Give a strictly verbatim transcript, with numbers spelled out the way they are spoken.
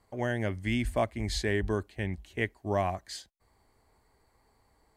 wearing a V fucking saber can kick rocks.